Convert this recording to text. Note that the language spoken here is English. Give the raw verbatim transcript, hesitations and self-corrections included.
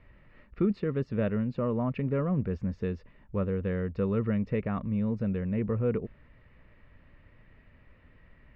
Food service veterans are launching their own businesses, whether they're delivering takeout meals in their neighborhood